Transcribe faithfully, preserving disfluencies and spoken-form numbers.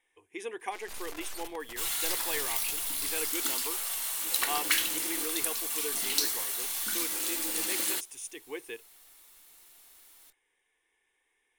He's under contract for at least one more year, then a player option. He's had a good number. Um, he can be really helpful for their team regardless. So it, it, it makes sense to stick with it.